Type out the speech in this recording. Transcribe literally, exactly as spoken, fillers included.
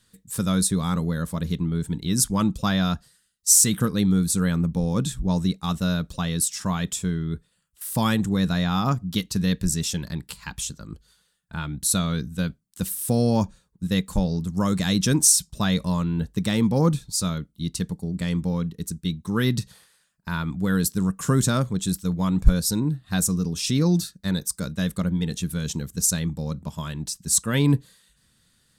For those who aren't aware of what a hidden movement is, one player secretly moves around the board while the other players try to find where they are, get to their position, and capture them. Um, so the the four, they're called rogue agents, play on the game board. So your typical game board, it's a big grid. Um, whereas the recruiter, which is the one person, has a little shield, and it's got they've got a miniature version of the same board behind the screen.